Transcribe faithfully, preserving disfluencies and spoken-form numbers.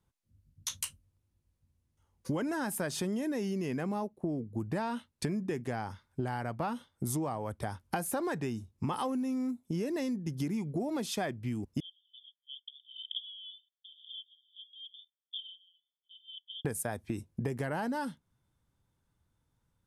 Wannan hasashen yanayi ne na mako guda tun daga Laraba zuwa wata. A sama dai ma'aunin yanayin digiri goma sha biyu da safe, daga rana